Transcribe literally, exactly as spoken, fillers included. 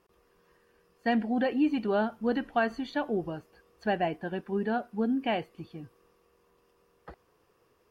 Sein Bruder Isidor wurde preußischer Oberst, zwei weitere Brüder wurden Geistliche.